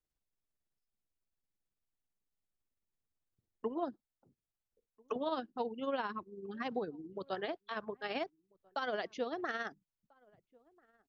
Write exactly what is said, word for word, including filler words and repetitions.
Đúng rồi, đúng rồi, hầu như là học hai buổi một tuần hết, à một ngày hết, toàn ở lại trường ấy mà.